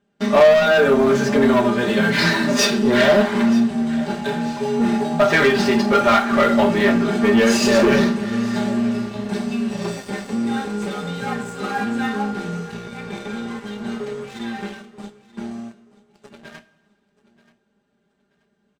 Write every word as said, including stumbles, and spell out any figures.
Oh, we're just going to go on the video. Yeah? I think we just need to put that quote on the end of the video. Yeah.